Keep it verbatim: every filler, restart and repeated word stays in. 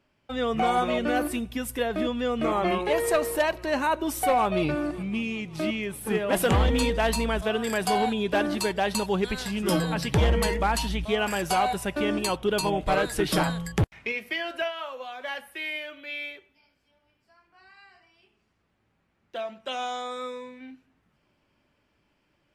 Meu nome não é assim que escreve o meu nome. Esse é o certo, errado some. Me disse. Essa não é minha idade, nem mais velho, nem mais novo. Minha idade de verdade, não vou repetir de novo. Achei que era mais baixo, achei que era mais alto. Essa aqui é a minha altura, vamos parar de ser chato. If you don't wanna see me, Tom Tom.